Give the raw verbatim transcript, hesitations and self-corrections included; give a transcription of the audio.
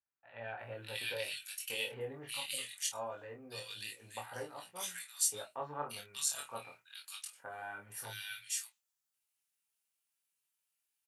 هي هي الفاتيكان. هي هي ليه مش قطر؟ آه، لإن ال البحرين أصلًا هي أصغر من قطر، فمش هم.